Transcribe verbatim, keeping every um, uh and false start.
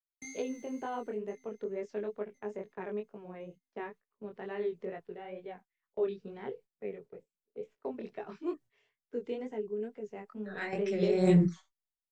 He intentado aprender portugués solo por acercarme como de ya como tal a la literatura de ella original, pero pues es complicado. ¿Tú tienes alguno que sea como Ay, qué predilecto? bien.